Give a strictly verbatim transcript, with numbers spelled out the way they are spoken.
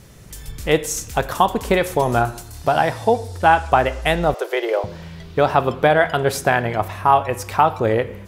It's a complicated formula, but I hope that by the end of the video, you'll have a better understanding of how it's calculated